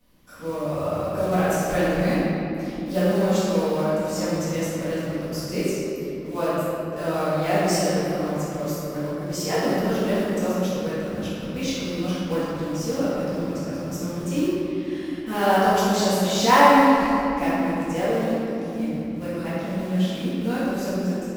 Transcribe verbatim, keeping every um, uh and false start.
к корпорации «Правильный». Я думаю, что это всем интересно, полезно будет обсудить. Вот, я беседую в формате просто как беседу, и тоже мне хотелось бы, чтобы это нашим подписчикам немножко пользы приносило, поэтому мы рассказываем о своем пути, о том, что мы сейчас ощущаем, как мы это делали, какие лайфхаки мы нашли, но это все будет